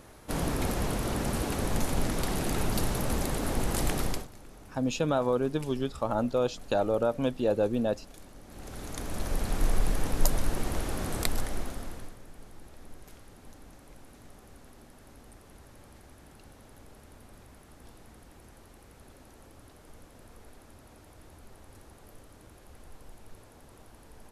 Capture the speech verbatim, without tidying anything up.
همیشه مواردی وجود خواهند داشت که علیرغم بی‌ادبی نتیجه